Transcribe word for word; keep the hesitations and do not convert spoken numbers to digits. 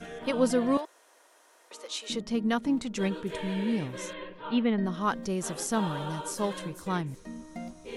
It was a rule that she should take nothing to drink between meals, even in the hot days of summer in that sultry climate.